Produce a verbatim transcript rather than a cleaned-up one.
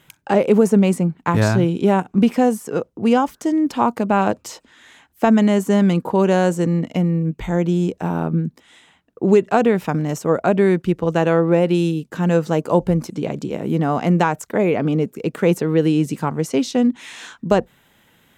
Uh, it was amazing, actually. Yeah. yeah, because we often talk about feminism and quotas and, and parity um, with other feminists or other people that are already kind of like open to the idea, you know, and that's great. I mean, it, it creates a really easy conversation. But